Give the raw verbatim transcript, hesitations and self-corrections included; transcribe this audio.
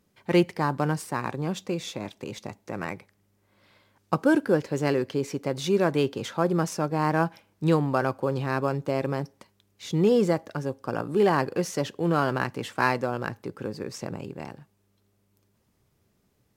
Ritkábban a szárnyast és sertést ette meg. A pörkölthöz előkészített zsiradék és hagymaszagára nyomban a konyhában termett, s nézett azokkal a világ összes unalmát és fájdalmát tükröző szemeivel.